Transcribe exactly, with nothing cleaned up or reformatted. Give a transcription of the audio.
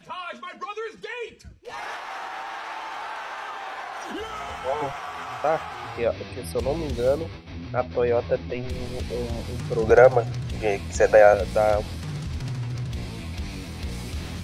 Taj, my brother is gate! Tá, aqui, ó, aqui, se eu não me engano, a Toyota tem um, um programa que você dá, dá